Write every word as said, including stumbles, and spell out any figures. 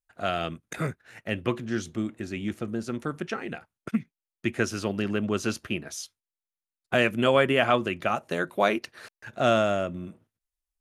Um, and Bookinger's boot is a euphemism for vagina because his only limb was his penis. I have no idea how they got there quite. Um,